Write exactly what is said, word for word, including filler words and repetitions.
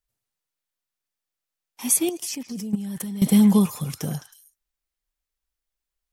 Həsən kişi bu dünyada nədən qorxurdu?